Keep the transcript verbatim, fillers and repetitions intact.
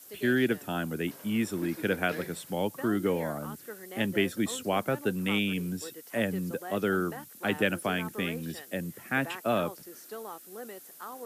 period of time where they easily could have had like a small crew go on and basically swap out the names and other identifying things and patch up